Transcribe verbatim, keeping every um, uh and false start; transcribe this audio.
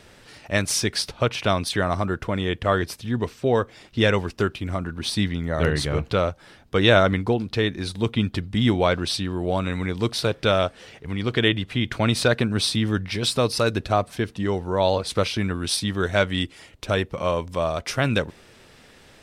and six touchdowns here on one hundred twenty-eight targets. The year before, he had over thirteen hundred receiving yards. There you go. But, uh, but yeah, I mean, Golden Tate is looking to be a wide receiver one, and when he looks at uh, when you look at A D P, twenty-second receiver, just outside the top fifty overall, especially in a receiver-heavy type of uh, trend that.